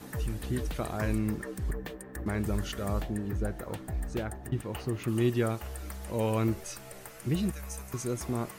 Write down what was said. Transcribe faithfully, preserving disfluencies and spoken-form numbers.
Aktivitätsverein gemeinsam starten. Ihr seid auch sehr aktiv auf Social Media und mich interessiert es erstmal,